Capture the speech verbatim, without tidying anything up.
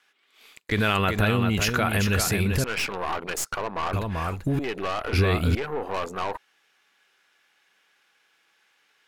Generálna tajomníčka Amnesty International Agnes Callamard uviedla, že jeho hlas na